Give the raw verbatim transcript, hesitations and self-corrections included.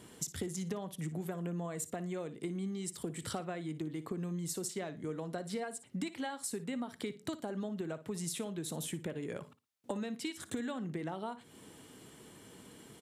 Vice-présidente du gouvernement espagnol et ministre du Travail et de l'Économie sociale Yolanda Díaz, déclare se démarquer totalement de la position de son supérieur. Au même titre que León Belarra,